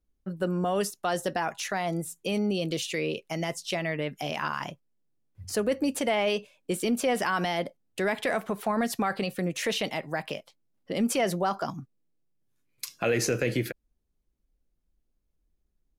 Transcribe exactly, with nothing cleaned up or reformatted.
the most buzzed about trends in the industry, and that's generative A I. So with me today is Imtiaz Ahmed, Director of Performance Marketing for Nutrition at Reckitt. So Imtiaz, welcome. Hi, Lisa. Thank you for